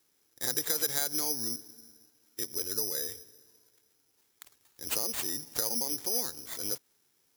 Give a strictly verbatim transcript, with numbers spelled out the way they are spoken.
And because it had no root, it withered away. And some seed fell among thorns, and the